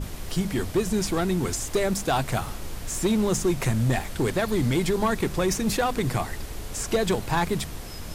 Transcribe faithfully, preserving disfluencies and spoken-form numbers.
Keep your business running with Stamps dot com. Seamlessly connect with every major marketplace and shopping cart. Schedule package